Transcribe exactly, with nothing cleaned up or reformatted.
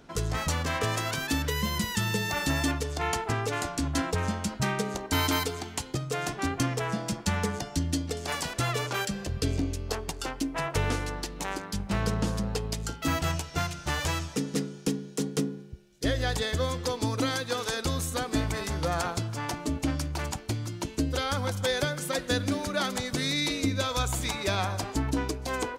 Ella llegó como un rayo de luz a mi vida, trajo esperanza y ternura a mi vida vacía.